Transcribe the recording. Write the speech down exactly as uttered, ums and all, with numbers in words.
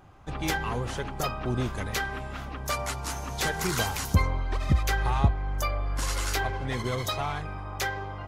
की आवश्यकता पूरी करें। छठी बात, आप अपने व्यवसाय